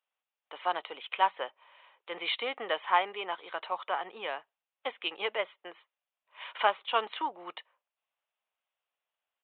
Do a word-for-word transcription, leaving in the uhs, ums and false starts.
Das war natürlich klasse, denn sie stillten das Heimweh nach ihrer Tochter an ihr. Es ging ihr bestens. Fast schon zu gut.